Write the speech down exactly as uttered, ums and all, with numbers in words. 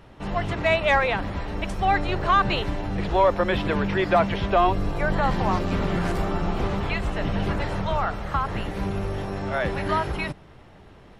Fortune Bay area. Explorer, do you copy? Explorer, permission to retrieve Doctor Stone? Your go, Guam. Houston, this is Explorer. Copy. All right. We've lost Houston.